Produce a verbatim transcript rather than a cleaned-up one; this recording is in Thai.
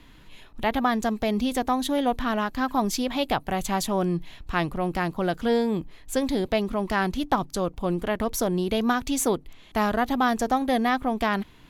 รัฐบาลจำเป็นที่จะต้องช่วยลดภาระค่าครองชีพให้กับประชาชนผ่านโครงการคนละครึ่งซึ่งถือเป็นโครงการที่ตอบโจทย์ผลกระทบส่วนนี้ได้มากที่สุดแต่รัฐบาลจะต้องเดินหน้าโครงการ